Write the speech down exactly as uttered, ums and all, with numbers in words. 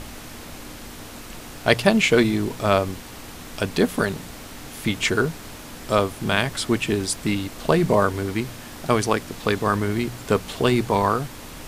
I can show you um, a different feature of Max, which is the Play Bar movie. I always like the Play Bar movie. The Play Bar